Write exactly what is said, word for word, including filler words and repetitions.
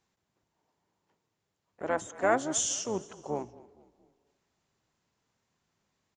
расскажешь шутку